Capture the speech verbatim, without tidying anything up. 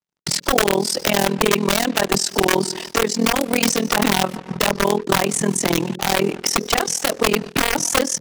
schools and being ran by the schools, there's no reason to have double licensing. I suggest that we pass this